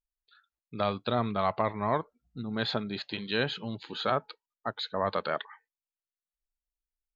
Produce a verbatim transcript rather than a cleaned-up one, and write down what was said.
Del tram de la part nord només se'n distingeix un fossat excavat a terra.